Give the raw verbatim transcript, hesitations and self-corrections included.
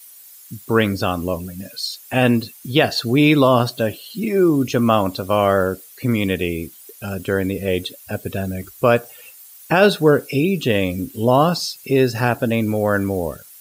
brings on loneliness. And yes, we lost a huge amount of our community uh, during the AIDS epidemic. But as we're aging, loss is happening more and more.